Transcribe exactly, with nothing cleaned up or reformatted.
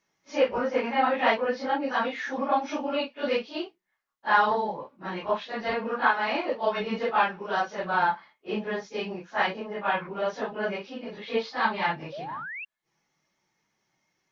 এরপরে second time আমি try করেছিলাম, কিন্তু আমি শুরুর অংশগুলো একটু দেখি, তাও মানে কষ্টের জায়গাগুলো টানায়, কমেডি যে পার্ট গুলো আছে বা ইন্টারেস্টিং এক্সাইটিং যে পার্ট গুলো আছে ওগুলো দেখি, কিন্তু শেষটা আমি আর দেখি না।